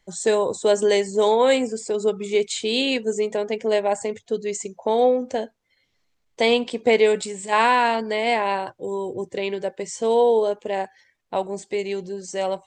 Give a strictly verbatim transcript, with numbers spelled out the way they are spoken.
o seu, suas lesões, os seus objetivos, então tem que levar sempre tudo isso em conta. Tem que periodizar, né, a- o, o treino da pessoa para alguns períodos ela